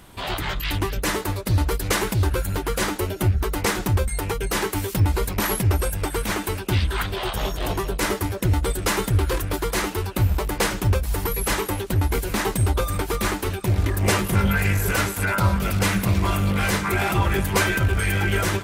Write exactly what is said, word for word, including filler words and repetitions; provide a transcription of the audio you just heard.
Sound, the people underground is where you feel you